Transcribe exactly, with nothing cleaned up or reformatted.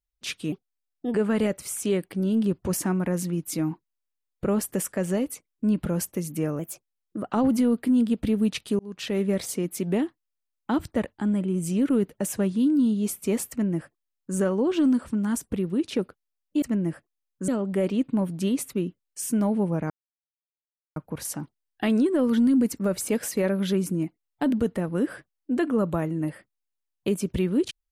Чки. Говорят все книги по саморазвитию. Просто сказать, не просто сделать. В аудиокниге «Привычки. Лучшая версия тебя» автор анализирует освоение естественных, заложенных в нас привычек и естественных алгоритмов действий с нового ракурса. Они должны быть во всех сферах жизни, от бытовых до глобальных. Эти привычки